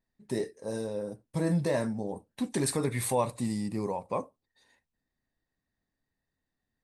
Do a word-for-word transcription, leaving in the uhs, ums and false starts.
eh, prendemmo tutte le squadre più forti d'Europa